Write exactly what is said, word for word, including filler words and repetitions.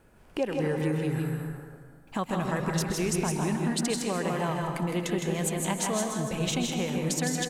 Get a rear view here. Health in a Heartbeat is produced by University of Florida Health, committed to advancing excellence in patient care research